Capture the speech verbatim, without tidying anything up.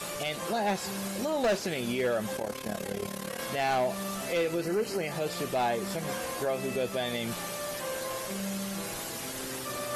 and last a little less than a year, unfortunately. Now, it was originally hosted by some girl who goes by the name